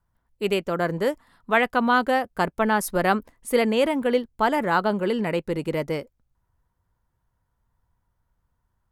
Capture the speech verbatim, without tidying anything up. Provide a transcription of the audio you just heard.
இதைத் தொடர்ந்து, வழக்கமாக கற்பனாசுவரம் சில நேரங்களில் பல ராகங்களில் நடைபெறுகிறது.